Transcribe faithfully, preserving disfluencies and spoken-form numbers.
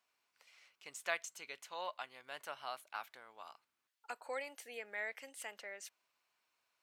can start to take a toll on your mental health after a while. According to the American Centers